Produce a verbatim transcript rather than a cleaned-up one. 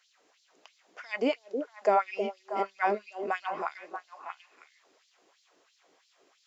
Pradeep Garg and Ram Manohar.